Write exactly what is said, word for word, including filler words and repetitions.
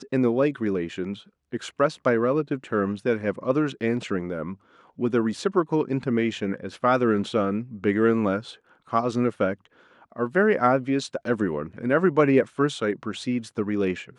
in the like relations expressed by relative terms that have others answering them, with a reciprocal intimation as father and son, bigger and less, cause and effect, are very obvious to everyone, and everybody at first sight perceives the relation.